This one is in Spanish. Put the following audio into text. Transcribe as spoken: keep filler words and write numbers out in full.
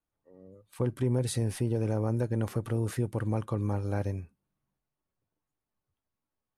Fue el primer sencillo de la banda que no fue producido por Malcolm McLaren.